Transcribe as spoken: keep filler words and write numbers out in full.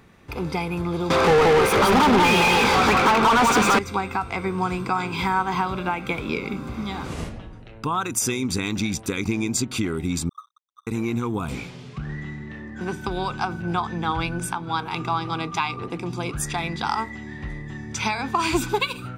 of dating little boys. It's not a man. Like, I want us to both wake up every morning going, how the hell did I get you? Yeah. But it seems Angie's dating insecurities getting in her way. The thought of not knowing someone and going on a date with a complete stranger terrifies me.